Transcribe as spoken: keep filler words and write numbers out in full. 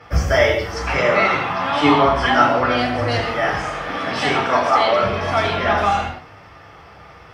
Stage is Kayla. She wanted that one and wanted yes. And she got that one. Sorry, you forgot.